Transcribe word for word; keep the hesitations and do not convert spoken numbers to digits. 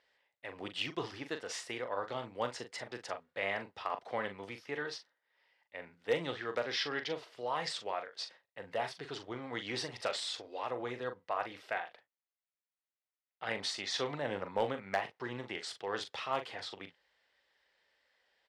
And would you believe that the state of Oregon once attempted to ban popcorn in movie theaters? And then you'll hear about a shortage of fly swatters, and that's because women were using it to swat away their body fat. I am Steve Silverman, and in a moment, Matt Breen of the Explorers podcast will be